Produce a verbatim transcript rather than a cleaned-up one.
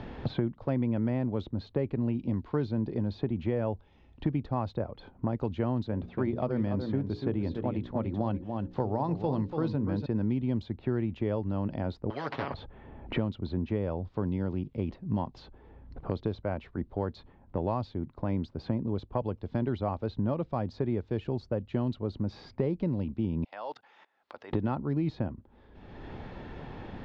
Suit claiming a man was mistakenly imprisoned in a city jail to be tossed out. Michael Jones and three other men sued the city in twenty twenty-one for wrongful imprisonment in the medium security jail known as the Workhouse. Jones was in jail for nearly eight months. The Post-Dispatch reports the lawsuit claims the Saint Louis Public Defender's Office notified city officials that Jones was mistakenly being held, but they did not release him.